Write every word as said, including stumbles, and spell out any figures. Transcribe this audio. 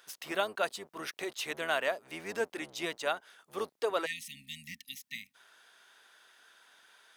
स्थिरांकाची पृष्ठे छेदणाऱ्या विविध त्रिज्येच्या वृत्तवलयासंबंधित असते.